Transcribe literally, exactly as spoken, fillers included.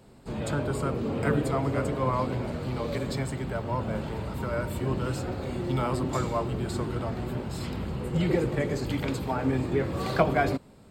We turned us up every time we got to go out and, you know, get a chance to get that ball back. And I feel like that fueled us. And, you know, that was a part of why we did so good on defense. You get a pick as a defensive lineman. We have a couple guys